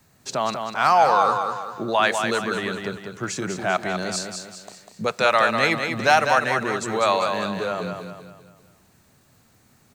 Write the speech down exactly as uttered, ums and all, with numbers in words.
on our life, liberty, and the pursuit of happiness, but that our neighbor, that of our neighbor as well. And um,